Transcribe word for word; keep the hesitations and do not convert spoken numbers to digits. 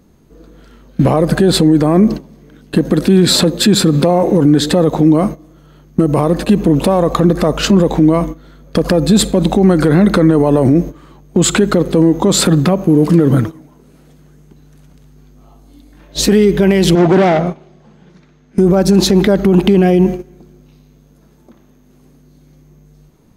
भारत के संविधान के प्रति सच्ची श्रद्धा और निष्ठा रखूंगा। मैं भारत की प्रभुता और अखंडता अक्षुण्ण रखूंगा तथा जिस पद को मैं ग्रहण करने वाला हूं उसके कर्तव्यों को श्रद्धापूर्वक निर्वहन करूंगा। श्री गणेश घोगरा, विभाजन संख्या उनतीस।